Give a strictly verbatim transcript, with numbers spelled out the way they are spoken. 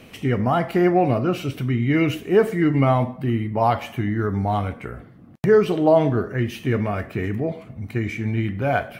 H D M I cable. Now this is to be used if you mount the box to your monitor. Here's a longer H D M I cable in case you need that.